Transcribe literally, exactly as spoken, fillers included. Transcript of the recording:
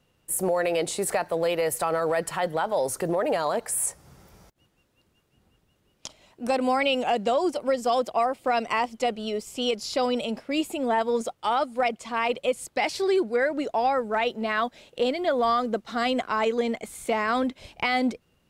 This morning, and she's got the latest on our red tide levels. Good morning, Alex. Good morning. Uh, those results are from F W C. It's showing increasing levels of red tide, especially where we are right now in and along the Pine Island Sound. And